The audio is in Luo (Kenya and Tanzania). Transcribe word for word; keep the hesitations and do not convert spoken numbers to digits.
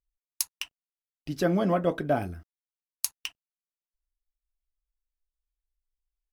Tich ang'wen wadok dala